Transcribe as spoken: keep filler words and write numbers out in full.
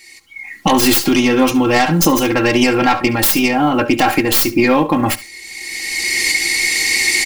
Als historiadors moderns els agradaria donar primacia a l'epitafi d'Escipió com a